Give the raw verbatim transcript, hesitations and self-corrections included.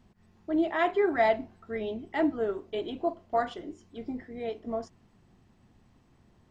When you add your red, green, and blue in equal proportions, you can create the most